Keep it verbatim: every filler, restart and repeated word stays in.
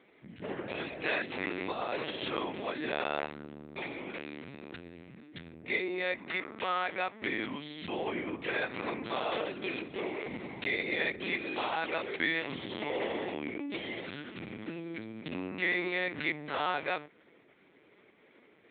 Quem é que paga pelo sonho dessa madre? Quem é que paga pelo sonho? Quem é que paga